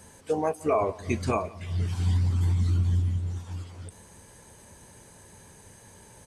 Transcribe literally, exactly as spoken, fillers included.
To my flock, he thought.